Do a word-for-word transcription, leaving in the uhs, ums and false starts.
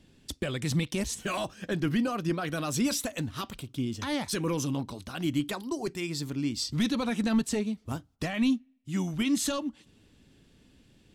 Spelletjesmakers? Ja, en de winnaar die mag dan als eerste een hapje kiezen. Ah ja. Zeg maar, onze onkel Danny, die kan nooit tegen zijn verlies. Weet je wat je dan moet zeggen? Wat? Danny, you win some...